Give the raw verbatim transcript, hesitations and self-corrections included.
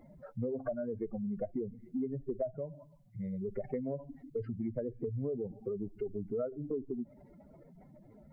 nuevos canales de comunicación. Y en este caso, eh, lo que hacemos es utilizar este nuevo producto cultural, un producto